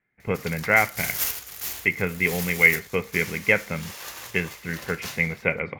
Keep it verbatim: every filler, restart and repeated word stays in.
put them in draft packs, because the only way you're supposed to be able to get them is through purchasing the set as a